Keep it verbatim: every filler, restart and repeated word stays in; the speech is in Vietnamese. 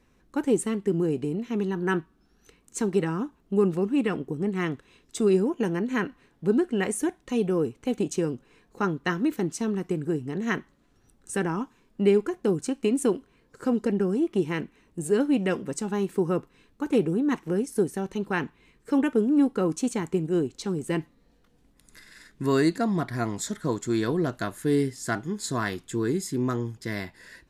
có thời gian từ mười đến hai mươi lăm năm. Trong khi đó, nguồn vốn huy động của ngân hàng chủ yếu là ngắn hạn với mức lãi suất thay đổi theo thị trường, khoảng tám mươi phần trăm là tiền gửi ngắn hạn. Do đó, nếu các tổ chức tín dụng không cân đối kỳ hạn giữa huy động và cho vay phù hợp, có thể đối mặt với rủi ro thanh khoản, không đáp ứng nhu cầu chi trả tiền gửi cho người dân. Với các mặt hàng xuất khẩu chủ yếu là cà phê, sắn, xoài, chuối, xi măng, chè,